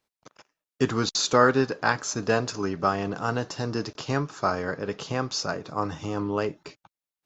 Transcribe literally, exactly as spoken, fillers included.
It was started accidentally by an unattended campfire at a campsite on Ham Lake.